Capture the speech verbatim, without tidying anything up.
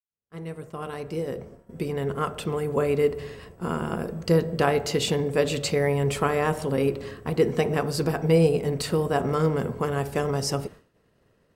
I never thought I did. Being an optimally weighted uh, dietitian, vegetarian, triathlete, I didn't think that was about me until that moment when I found myself